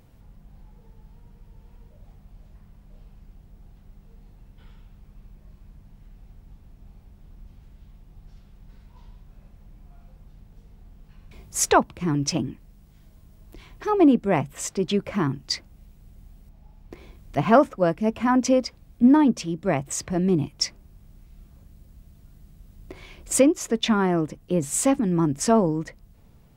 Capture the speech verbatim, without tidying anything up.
Stop counting. How many breaths did you count? The health worker counted ninety breaths per minute. Since the child is seven months old,